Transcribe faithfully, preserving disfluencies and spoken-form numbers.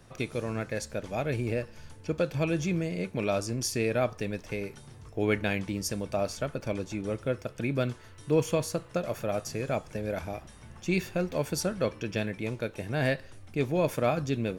के corona test करवा रही है जो पैथोलॉजी में एक मुलाजिम से राब्ते में थे। कोविड नाइन्टीन से मुतासरा पैथोलॉजी वर्कर तकरीबन दो सौ सत्तर अफराद से राब्ते में रहा। Chief health officer doctor Janet young का कहना है कि वो अफराद जिनमें